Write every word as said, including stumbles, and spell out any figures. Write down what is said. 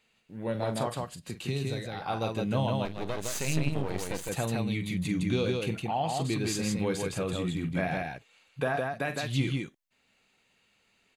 when, when I talk, talk to, to kids, kids I, I, I let them know, I'm like, well, that same voice that's, that's telling you to do good can, can also be the same voice that tells you to do bad. That, that That's you.